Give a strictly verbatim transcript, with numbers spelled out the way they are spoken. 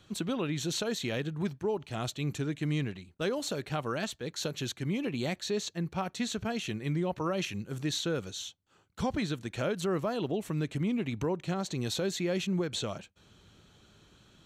responsibilities associated with broadcasting to the community. They also cover aspects such as community access and participation in the operation of this service. Copies of the codes are available from the Community Broadcasting Association website.